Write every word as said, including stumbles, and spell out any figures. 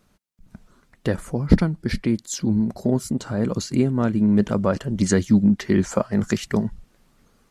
Der Vorstand besteht zum großen Teil aus ehemaligen Mitarbeitern dieser Jugendhilfeeinrichtung.